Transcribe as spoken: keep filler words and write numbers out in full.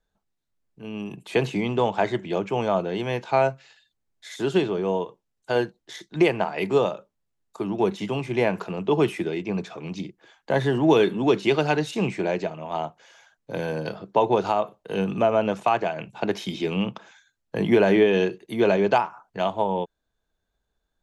嗯，全体运动还是比较重要的，因为他十岁左右，他是练哪一个，可如果集中去练，可能都会取得一定的成绩。但是如果如果结合他的兴趣来讲的话，呃，包括他呃慢慢的发展，他的体型呃越来越越来越大，然后